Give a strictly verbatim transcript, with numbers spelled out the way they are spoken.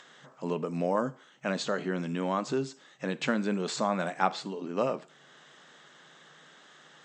a little bit more, and I start hearing the nuances, and it turns into a song that I absolutely love.